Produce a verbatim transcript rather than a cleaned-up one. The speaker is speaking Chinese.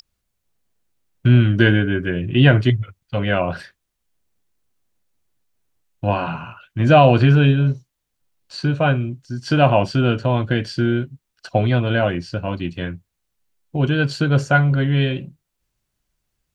嗯，对对对对，营养均衡很重要啊。哇，你知道我其实吃饭只吃到好吃的，通常可以吃同样的料理吃好几天。我觉得吃个三个月